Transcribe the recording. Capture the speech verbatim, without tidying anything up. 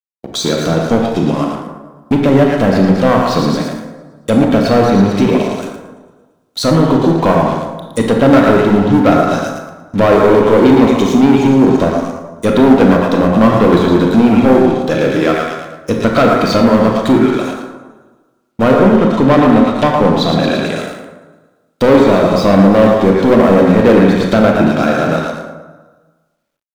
tai pohtimaan, mitä jättäisimme taaksemme ja mitä saisimme tilalle. Sanoiko kukaan, että tämä ei tullut hyvältä, vai oliko innostus niin suurta ja tuntemattomat mahdollisuudet niin houkuttelevia, että kaikki sanoivat kyllä? Vai olivatko valinnat pakon sanelemia? Toisaalta saamme nauttia tuon ajan hedelmistä tänäkin päivänä.